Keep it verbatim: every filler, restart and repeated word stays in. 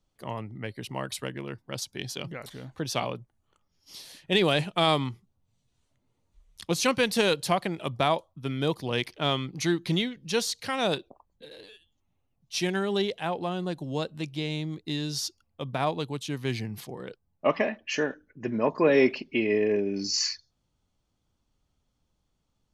on Maker's Mark's regular recipe. So gotcha. Pretty solid. Anyway, um, let's jump into talking about the Milk Lake. Um, Drew, can you just kind of uh, generally outline like what the game is about? Like, what's your vision for it? Okay, sure. The Milk Lake is